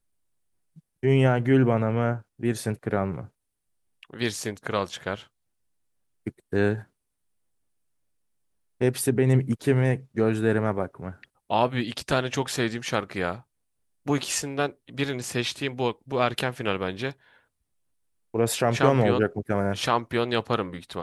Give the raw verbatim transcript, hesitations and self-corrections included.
Dünya gül bana mı? Vincent kral mı? Virsint kral çıkar. Çıktı. Hepsi benim iki mi? Gözlerime bak mı? Abi iki tane çok sevdiğim şarkı ya. Bu ikisinden birini seçtiğim bu, bu erken final bence. Burası şampiyon mu Şampiyon olacak muhtemelen? şampiyon yaparım büyük ihtimal.